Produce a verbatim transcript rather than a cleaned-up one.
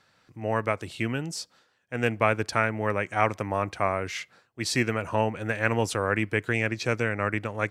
more about the humans. And then by the time we're like out of the montage, we see them at home and the animals are already bickering at each other and already don't like